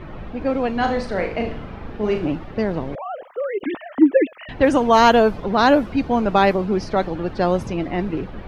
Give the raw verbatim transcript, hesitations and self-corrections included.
We go to another story, and believe me, there's a there's a lot of a lot of people in the Bible who struggled with jealousy and envy.